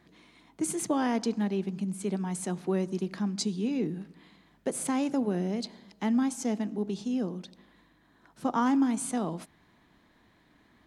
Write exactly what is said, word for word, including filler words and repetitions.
This is why I did not even consider myself worthy to come to you. But say the word, and my servant will be healed. For I myself